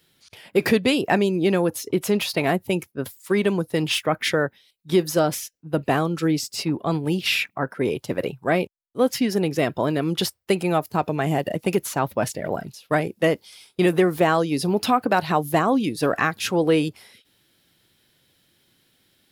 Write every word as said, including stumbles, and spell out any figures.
It could be. I mean, you know, it's it's interesting. I think the freedom within structure gives us the boundaries to unleash our creativity, right? Let's use an example. And I'm just thinking off the top of my head, I think it's Southwest Airlines, right? That, you know, their values, and we'll talk about how values are actually